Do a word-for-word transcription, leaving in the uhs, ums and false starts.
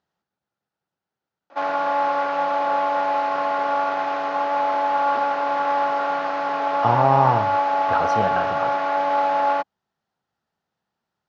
哦，了解了，了解。